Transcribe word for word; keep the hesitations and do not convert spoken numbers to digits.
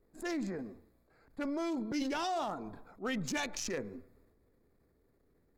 decision to move beyond rejection